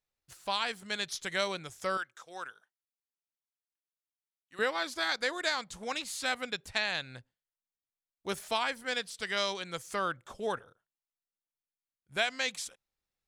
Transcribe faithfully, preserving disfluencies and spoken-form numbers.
five minutes to go in the third quarter. You realize that? They were down twenty-seven to ten with five minutes to go in the third quarter. That makes